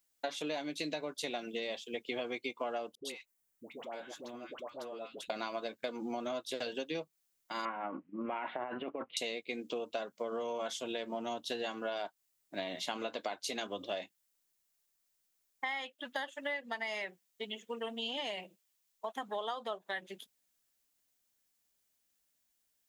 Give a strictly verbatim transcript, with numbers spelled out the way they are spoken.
আসলে আমি চিন্তা করছিলাম যে আসলে কিভাবে কি করা উচিত। কারণ আমাদেরকে মনে হচ্ছে যদিও আ মা সাহায্য করছে কিন্তু তারপরও আসলে মনে হচ্ছে যে আমরা মানে সামলাতে পারছি না বোধহয়। হ্যাঁ, একটু তো আসলে মানে জিনিসগুলো নিয়ে কথা বলাও দরকার যে